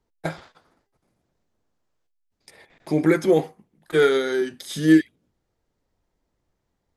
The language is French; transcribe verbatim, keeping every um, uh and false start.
Complètement. Euh, qui est